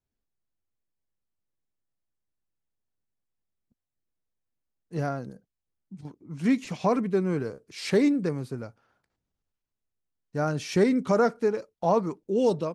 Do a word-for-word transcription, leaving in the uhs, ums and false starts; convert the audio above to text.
Yani bu- Rick harbiden öyle. Shane de mesela. Yani Shane karakteri abi, o adam